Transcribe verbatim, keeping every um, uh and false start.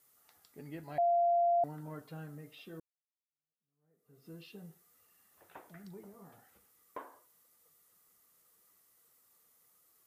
Gonna get my one more time, make sure we're in the right position, and we are.